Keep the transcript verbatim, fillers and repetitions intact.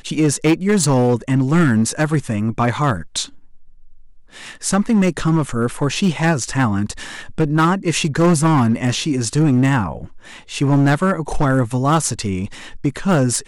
She is eight years old and learns everything by heart. Something may come of her, for she has talent, but not if she goes on as she is doing now. She will never acquire velocity, because